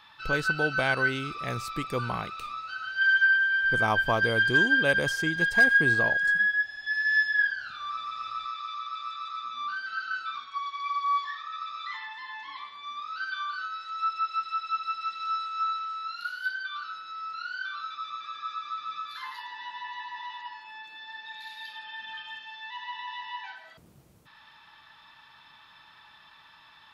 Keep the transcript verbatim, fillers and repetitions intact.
placeable battery, and speaker mic. Without further ado, let us see the test result.